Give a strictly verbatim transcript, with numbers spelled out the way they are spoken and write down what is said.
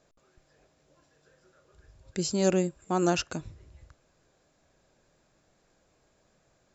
песняры монашка